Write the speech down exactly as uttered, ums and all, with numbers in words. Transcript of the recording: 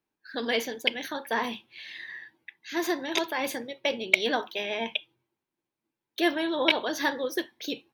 ทำไมฉันจะไม่เข้าใจ ถ้าฉันไม่เข้าใจ ฉันไม่เป็นอย่างงี้หรอกแก แกไม่รู้หรอกว่าฉันรู้สึกผิด